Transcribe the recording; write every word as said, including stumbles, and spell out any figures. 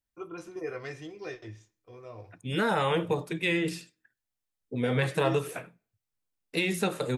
brasileira, mas em inglês, ou não? Não, em português. O meu mestrado. Português. Isso, eu fa-